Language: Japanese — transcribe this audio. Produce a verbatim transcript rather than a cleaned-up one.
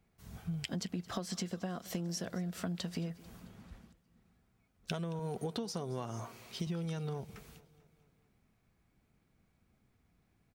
and to be positive about things that are in front of you. あのお父さんは非常にあの